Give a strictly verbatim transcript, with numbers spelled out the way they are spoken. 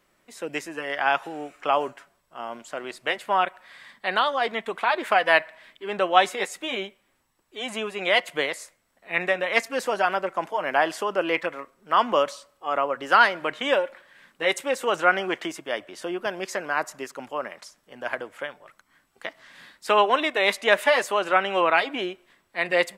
So this is a Yahoo Cloud um, Service benchmark. And now I need to clarify that even the voice S P is using H base, and then the H base was another component. I'll show the later numbers or our design, but here the H base was running with T C P I P. So you can mix and match these components in the Hadoop framework. Okay? So only the H D F S was running over I B, and the H